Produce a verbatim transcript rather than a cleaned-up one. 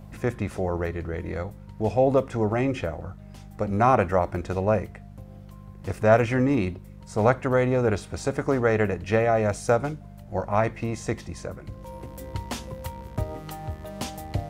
fifty-four rated radio will hold up to a rain shower, but not a drop into the lake. If that is your need, select a radio that is specifically rated at J I S seven or I P sixty-seven.